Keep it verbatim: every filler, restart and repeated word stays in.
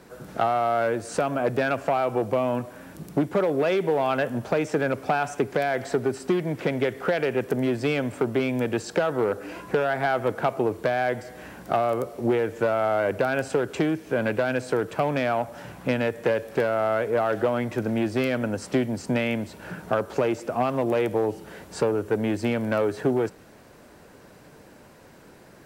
uh, some identifiable bone. We put a label on it and place it in a plastic bag so the student can get credit at the museum for being the discoverer. Here I have a couple of bags uh, with uh, a dinosaur tooth and a dinosaur toenail in it that uh, are going to the museum, and the students' names are placed on the labels so that the museum knows who was